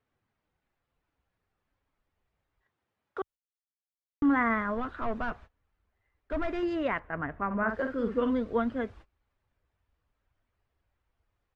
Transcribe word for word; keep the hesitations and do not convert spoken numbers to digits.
แล้วว่าเขาแบบก็ไม่ได้เหยียดแต่หมายความว่าก็คือช่วงหนึ่งอ้วนเคย